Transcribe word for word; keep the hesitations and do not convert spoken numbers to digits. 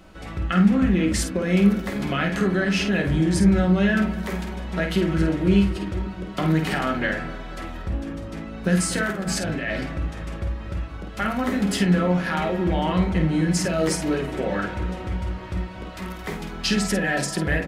I'm going to explain my progression of using the lamp like it was a week on the calendar. Let's start on Sunday. I wanted to know how long immune cells live for. Just an estimate.